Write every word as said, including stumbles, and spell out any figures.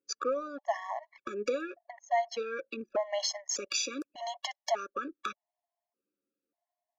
Scroll back and there inside your information section, you need to tap on